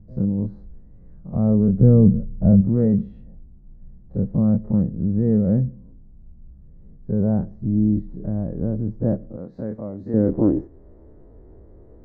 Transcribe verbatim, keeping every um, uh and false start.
symbols, I will build a bridge to five point zero. So that's used, uh, that's a step so far of zero point